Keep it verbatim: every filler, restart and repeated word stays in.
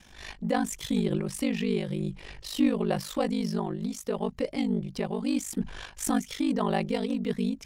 D'inscrire le C G R I sur la soi-disant liste européenne du terrorisme s'inscrit dans la guerre hybride